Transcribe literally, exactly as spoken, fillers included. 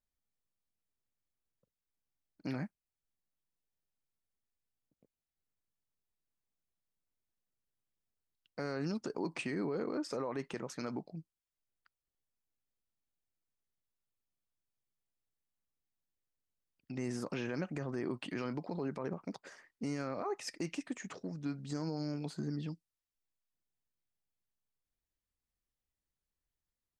Ouais. Euh, une autre... Ok, ouais, ouais. ça- Alors lesquels? Parce qu'il y en a beaucoup. Les... J'ai jamais regardé. Ok, j'en ai beaucoup entendu parler par contre. Et, euh, ah, qu'est-ce que... et qu'est-ce que tu trouves de bien dans, dans ces émissions?